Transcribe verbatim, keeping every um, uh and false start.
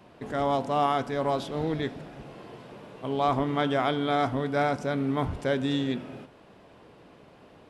وطاعة رسولك. اللهم اجعلنا هداة مهتدين.